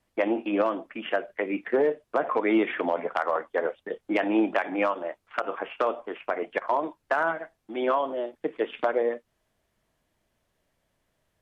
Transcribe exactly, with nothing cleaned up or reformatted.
یعنی ایران پیش از اریتره و کره شمالی قرار گرفته، یعنی در میان صد و هشتاد کشور جهان، در میان سه کشور